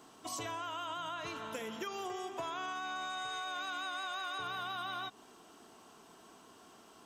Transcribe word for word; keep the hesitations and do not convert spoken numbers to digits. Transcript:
Сяйте, любов.